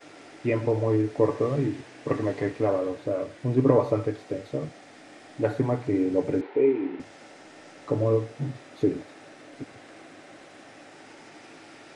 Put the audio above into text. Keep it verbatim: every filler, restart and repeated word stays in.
tiempo muy corto y porque me quedé clavado. O sea, un libro bastante extenso. Lástima que lo presté y como... Sí,